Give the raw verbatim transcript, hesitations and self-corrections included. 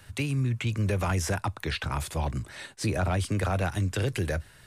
demütigenderweise abgestraft worden. Sie erreichen gerade ein Drittel der